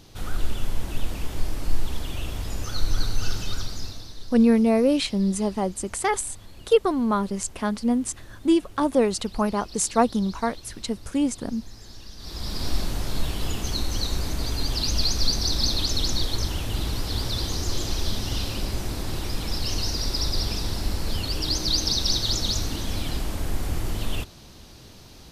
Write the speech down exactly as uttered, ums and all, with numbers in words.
When your narrations have had success, keep a modest countenance. Leave others to point out the striking parts which have pleased them.